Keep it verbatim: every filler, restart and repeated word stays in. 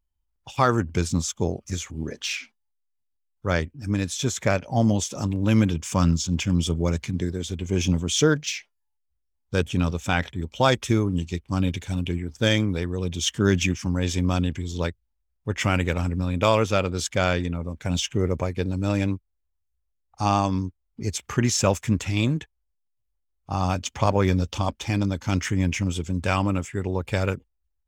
Harvard Business School is rich, right? I mean, it's just got almost unlimited funds in terms of what it can do. There's a division of research that, you know, the faculty apply to, and you get money to kind of do your thing. They really discourage you from raising money because, like, we're trying to get one hundred million dollars out of this guy, you know, don't kind of screw it up by getting a million. Um, it's pretty self-contained. Uh, it's probably in the top ten in the country in terms of endowment, if you were to look at it.